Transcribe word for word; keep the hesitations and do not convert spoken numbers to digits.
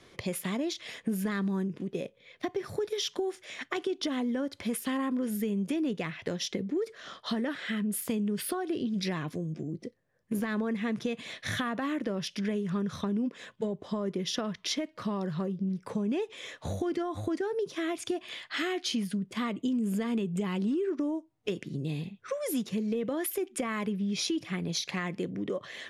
پسرش زمان بوده و به خودش گفت اگه جلاد پسرم رو زنده نگه داشته بود حالا هم سن و سال این جوون بود. زمان هم که خبر داشت ریحان خانوم با پادشاه چه کارهایی میکنه خدا خدا میکرد که هرچی زودتر این زن دلیر رو ببینه. روزی که لباس درویشی تنش کرده بود و